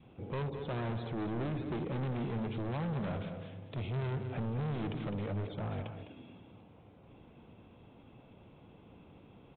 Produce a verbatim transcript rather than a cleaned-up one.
both sides to release the enemy image long enough to hear a need from the other side.